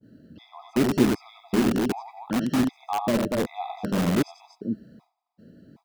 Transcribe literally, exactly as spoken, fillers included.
Anfangs arbeitete er als Journalist und